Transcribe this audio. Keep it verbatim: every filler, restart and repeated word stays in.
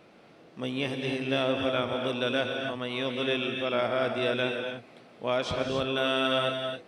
من يهده الله فلا مضل له ومن يضلل فلا هادي له وأشهد أن لا